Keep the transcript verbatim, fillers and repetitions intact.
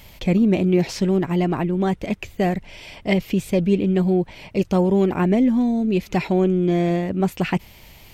كريمة أنه يحصلون على معلومات أكثر في سبيل أنه يطورون عملهم، يفتحون مصلحة